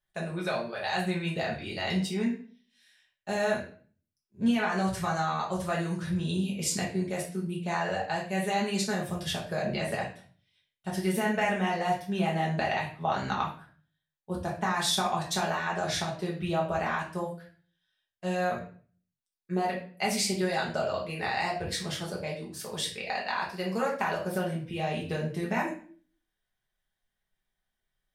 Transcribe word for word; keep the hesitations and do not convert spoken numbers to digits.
tanul zongorázni minden billentyűn. Nyilván ott, van a, ott vagyunk mi, és nekünk ezt tudni kell kezelni, és nagyon fontos a környezet. Tehát, hogy az ember mellett milyen emberek vannak. Ott a társa, a család, a stb. A barátok. Mert ez is egy olyan dolog, én ebből is most hozok egy úszós példát, hogy amikor ott állok az olimpiai döntőben,